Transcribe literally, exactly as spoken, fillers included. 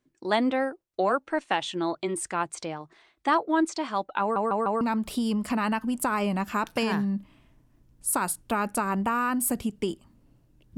lender or professional in Scottsdale that wants to help our, our, our นำทีมคณะนักวิจัยนะคะเป็นศาสตราจารย์ด้านสถิติ